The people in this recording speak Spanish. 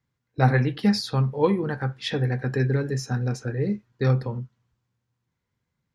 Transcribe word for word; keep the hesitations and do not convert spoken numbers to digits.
Las reliquias son hoy una capilla de la catedral de Saint-Lazare de Autun.